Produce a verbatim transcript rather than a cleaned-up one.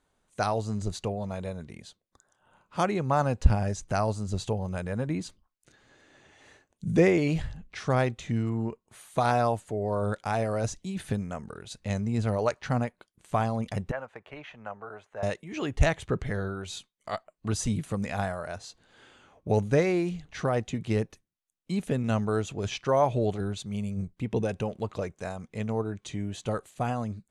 thousands of stolen identities. How do you monetize thousands of stolen identities? They tried to file for I R S E F I N numbers, and these are electronic filing identification numbers that usually tax preparers receive from the I R S. Well, they tried to get E F I N numbers with straw holders, meaning people that don't look like them, in order to start filing